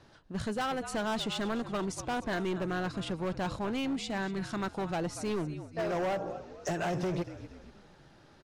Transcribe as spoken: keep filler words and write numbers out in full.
וחזר על הצהרה ששמענו כבר מספר פעמים במהלך השבועות האחרונים שהמלחמה קרובה לסיום. You know what? And I think